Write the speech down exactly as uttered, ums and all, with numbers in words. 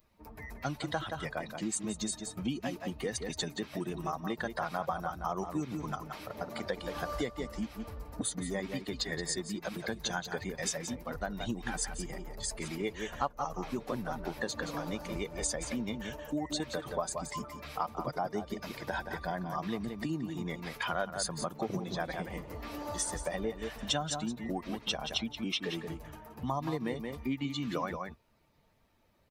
अंकिता हत्याकांड केस में जिस वीआईपी गेस्ट के चलते पूरे मामले का ताना बाना आरोपियों ने बुना और अंकिता की हत्या की थी, उस वीआईपी के चेहरे से भी अभी तक जांच कर रही एसआईटी पर्दा नहीं उठा सकी है, जिसके लिए अब आरोपियों को नार्को टेस्ट करवाने के लिए एसआईटी ने कोर्ट से दरख्वास्त की थी। आपको बता दें कि अंकिता हत्याकांड मामले में तीन महीने में अठारह दिसंबर को होने जा रहे हैं, जिससे पहले जांच टीम कोर्ट में चार्जशीट पेश करेगी। मामले में एडीजी लॉ